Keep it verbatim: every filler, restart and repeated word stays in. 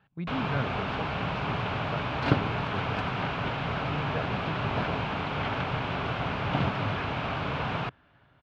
We do know that something